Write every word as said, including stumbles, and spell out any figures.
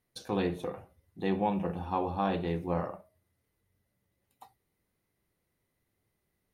Escalator. They wondered how high they were.